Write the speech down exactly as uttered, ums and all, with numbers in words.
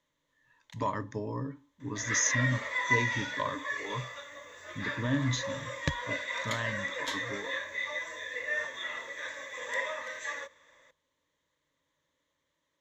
Barbour was the son of David Barbour and the grandson of Brian Barbour.